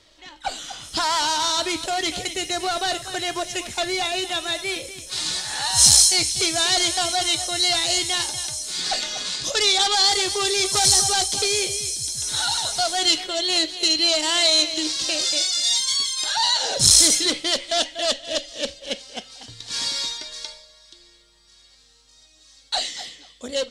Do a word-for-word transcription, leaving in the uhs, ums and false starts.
আমি তোর খেতে দেবো আমার কোলে বসে খাবি আই না মাঝি একটিবারে আমার কোলে আই না ওরে আমার বলি বলা পাখি আমার কোলে ফিরে আয় ওরে